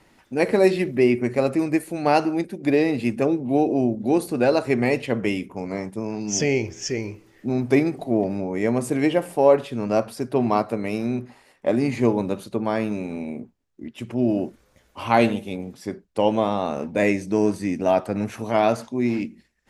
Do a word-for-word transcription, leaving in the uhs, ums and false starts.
Não é que ela é de bacon, é que ela tem um defumado muito grande, então o, go- o gosto dela remete a bacon, né? Então não, Sim, sim. não tem como. E é uma cerveja forte, não dá pra você tomar também. Ela enjoa, não dá pra você tomar em. Tipo, Heineken, você toma dez, doze lata num churrasco e.